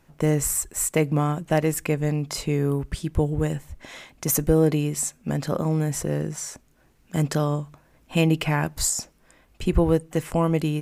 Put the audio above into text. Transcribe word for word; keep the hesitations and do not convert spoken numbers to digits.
this stigma that is given to people with disabilities, mental illnesses, mental handicaps, people with deformities.